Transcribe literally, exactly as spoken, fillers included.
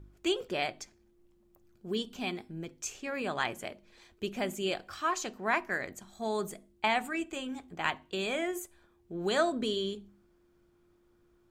think it, we can materialize it, because the Akashic Records holds everything that is, will be,